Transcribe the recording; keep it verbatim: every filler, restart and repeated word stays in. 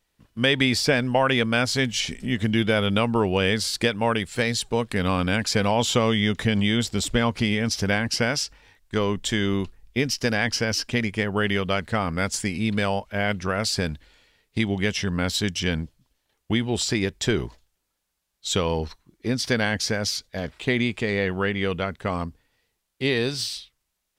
maybe send Marty a message. You can do that a number of ways. Get Marty Facebook and on X. And also you can use the SmailKey Instant Access. Go to instant access k d k radio dot com. That's the email address, and he will get your message, and we will see it too. So instant access at k d k a radio dot com is